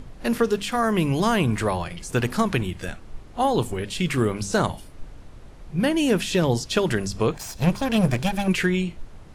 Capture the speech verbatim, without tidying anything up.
and for the charming line drawings that accompanied them, all of which he drew himself. Many of Shell's children's books, including The Giving Tree,